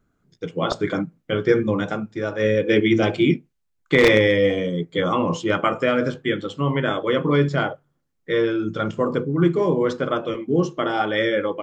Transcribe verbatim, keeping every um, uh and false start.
Dices, guau, estoy can- perdiendo una cantidad de, de vida aquí que, que, vamos, y aparte a veces piensas, no, mira, voy a aprovechar el transporte público o este rato en bus para leer o